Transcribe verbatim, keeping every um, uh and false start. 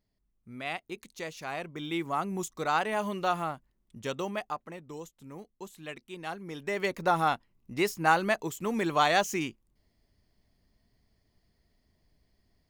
ਮੈਂ ਇੱਕ ਚੈਸ਼ਾਇਰ ਬਿੱਲੀ ਵਾਂਗ ਮੁਸਕਰਾ ਰਿਹਾ ਹੁੰਦਾ ਹਾਂ ਜਦੋਂ ਮੈਂ ਆਪਣੇ ਦੋਸਤ ਨੂੰ ਉਸ ਲੜਕੀ ਨਾਲ ਮਿਲਦੇ ਵੇਖਦਾ ਹਾਂ ਜਿਸ ਨਾਲ ਮੈਂ ਉਸਨੂੰ ਮਿਲਵਾਇਆ ਸੀ।